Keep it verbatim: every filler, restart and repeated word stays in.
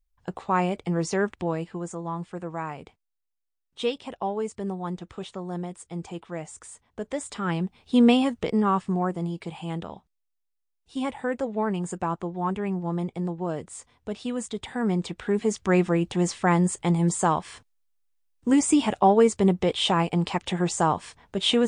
a quiet and reserved boy who was along for the ride. Jake had always been the one to push the limits and take risks, but this time he may have bitten off more than he could handle. He had heard the warnings about the wandering woman in the woods, but he was determined to prove his bravery to his friends and himself. Lucy had always been a bit shy and kept to herself, but she was